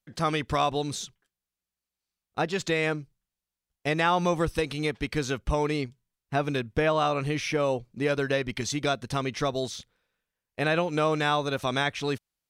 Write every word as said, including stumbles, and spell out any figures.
tummy problems. I just am. And now I'm overthinking it because of Pony having to bail out on his show the other day because he got the tummy troubles. And I don't know now that if I'm actually